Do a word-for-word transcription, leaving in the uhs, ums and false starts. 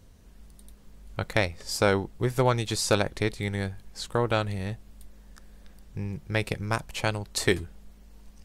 Okay, so with the one you just selected, you're going to scroll down here and make it map channel two.